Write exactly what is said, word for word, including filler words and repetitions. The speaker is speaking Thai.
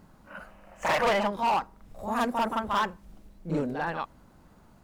ใส่เข้าไปในช่องคลอดควานควานควานควานยืนได้เนาะ